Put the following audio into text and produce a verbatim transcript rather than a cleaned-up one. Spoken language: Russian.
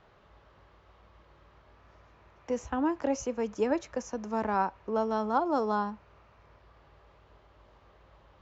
ты самая красивая девочка со двора ла ла ла ла ла